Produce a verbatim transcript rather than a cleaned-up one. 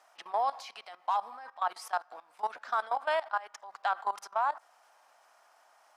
մոտ, չգիտեմ, պահում է պայուսակում, որքանով է այդ օգտագործված